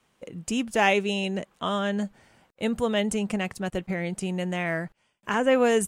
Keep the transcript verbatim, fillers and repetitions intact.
deep diving on implementing Connect Method Parenting in there. As I was